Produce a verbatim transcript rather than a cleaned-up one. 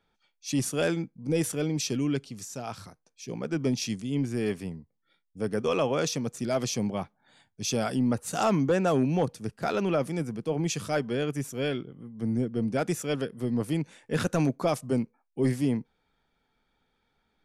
שישראל, בני ישראל נמשלו לכבשה אחת, שעומדת בין שבעים זאבים, וגדול הרועה שמצילה ושומרה, ושהימצאם בין האומות, וקל לנו להבין את זה בתור מי שחי בארץ ישראל, במדינת ישראל, ומבין איך אתה מוקף בין אויבים,